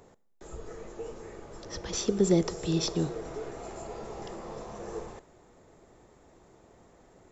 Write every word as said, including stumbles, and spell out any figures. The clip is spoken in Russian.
Спасибо за эту песню.